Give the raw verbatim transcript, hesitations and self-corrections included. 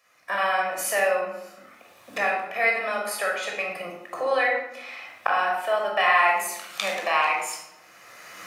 Um, so, gotta prepare the milk, store shipping cooler, uh, fill the bags, here are the bags.